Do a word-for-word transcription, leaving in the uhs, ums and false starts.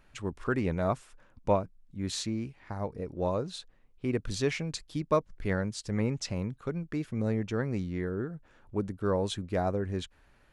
were pretty enough, but you see how it was. He'd a position to keep up appearance, to maintain, couldn't be familiar during the year with the girls who gathered his